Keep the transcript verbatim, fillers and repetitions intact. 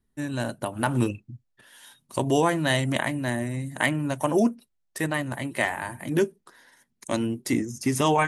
Nên là tổng năm người. Có bố anh này, mẹ anh này, anh là con út, trên anh là anh cả, anh Đức. Còn chị chị dâu